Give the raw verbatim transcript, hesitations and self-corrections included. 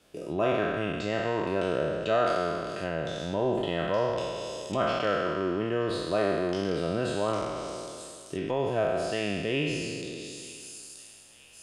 lighter pink tempo, the other dark kind of mauve tempo. Much darker blue windows, lighter blue windows on this one. They both have the same bass.